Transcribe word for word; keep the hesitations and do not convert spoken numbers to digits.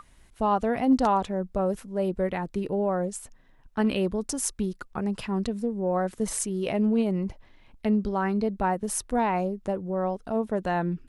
Father and daughter both labored at the oars, unable to speak on account of the roar of the sea and wind, and blinded by the spray that whirled over them.